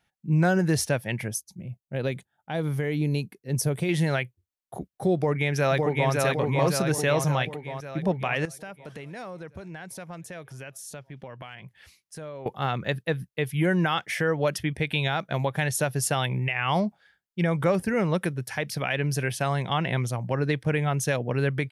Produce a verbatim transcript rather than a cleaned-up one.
none of this stuff interests me, right? Like I have a very unique, and so occasionally like cool board games I like, board games I like, but most of the sales I'm like, people buy this stuff, but they know they're putting that stuff on sale because that's stuff people are buying. So um, if, if, if you're not sure what to be picking up and what kind of stuff is selling now, you know, go through and look at the types of items that are selling on Amazon. What are they putting on sale? What are their big